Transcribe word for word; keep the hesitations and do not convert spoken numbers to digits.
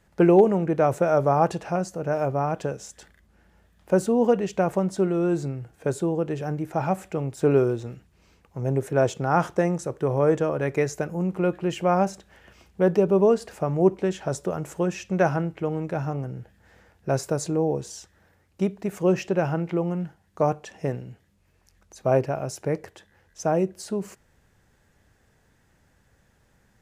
Belohnung du dafür erwartet hast oder erwartest. Versuche dich davon zu lösen, versuche dich an die Verhaftung zu lösen. Und wenn du vielleicht nachdenkst, ob du heute oder gestern unglücklich warst, werd dir bewusst, vermutlich hast du an Früchten der Handlungen gehangen. Lass das los. Gib die Früchte der Handlungen Gott hin. Zweiter Aspekt, sei zufrieden.